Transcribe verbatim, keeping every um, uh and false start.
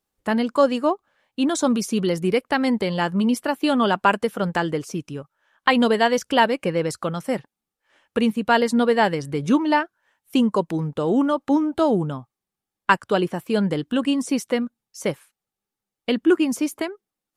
dan el código y no son visibles directamente en la administración o la parte frontal del sitio. Hay novedades clave que debes conocer. Principales novedades de Joomla cinco punto uno punto uno. Actualización del Plugin System S E F. El Plugin System